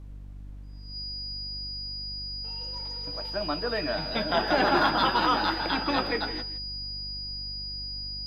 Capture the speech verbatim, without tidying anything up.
ఖచ్చితంగా మందే లేంగా.